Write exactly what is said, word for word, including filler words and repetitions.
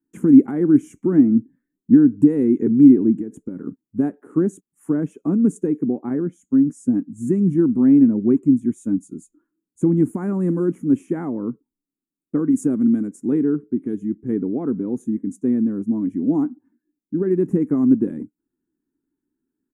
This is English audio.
For the Irish Spring, your day immediately gets better. That crisp, fresh, unmistakable Irish Spring scent zings your brain and awakens your senses. So when you finally emerge from the shower, thirty-seven minutes later, because you pay the water bill so you can stay in there as long as you want, you're ready to take on the day.